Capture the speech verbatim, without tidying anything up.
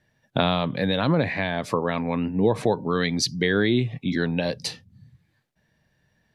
Um, and then I'm going to have for round one, Norfolk Brewing's Bury Your Nut.